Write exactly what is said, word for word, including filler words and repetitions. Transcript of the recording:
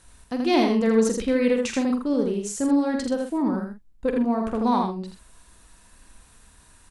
Again, there was a period of tranquility similar to the former, but more prolonged.